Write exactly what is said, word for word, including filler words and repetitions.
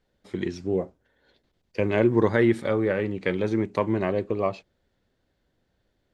في الاسبوع. كان قلبه رهيف قوي يا عيني، كان لازم يطمن عليا كل عشر.